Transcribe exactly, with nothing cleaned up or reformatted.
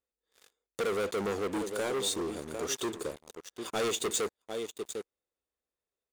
Prvé to mohlo být Karlsruhe nebo Stuttgart. A ještě před, a ještě před